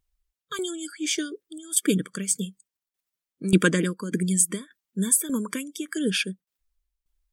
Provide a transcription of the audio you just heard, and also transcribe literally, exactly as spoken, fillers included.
Они у них еще не успели покраснеть. Неподалеку от гнезда, на самом коньке крыши,